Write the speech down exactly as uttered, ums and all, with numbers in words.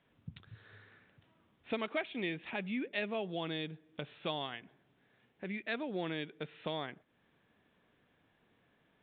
So my question is, have you ever wanted a sign? Have you ever wanted a sign?